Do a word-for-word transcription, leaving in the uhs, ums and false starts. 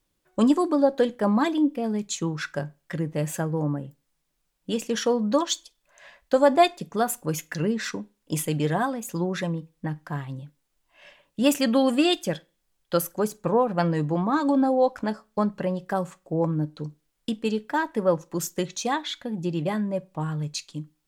У него была только маленькая лачушка, крытая соломой. Если шел дождь, то вода текла сквозь крышу и собиралась лужами на кане. Если дул ветер, то сквозь прорванную бумагу на окнах он проникал в комнату и перекатывал в пустых чашках деревянные палочки.